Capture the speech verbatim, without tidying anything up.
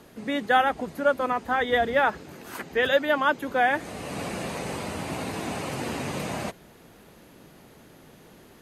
भी ज़्यादा खूबसूरत होना था ये एरिया, पहले भी हम आ चुका है।